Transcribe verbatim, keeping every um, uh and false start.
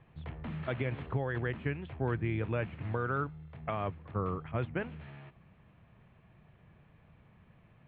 against Corey Richins for the alleged murder of her husband.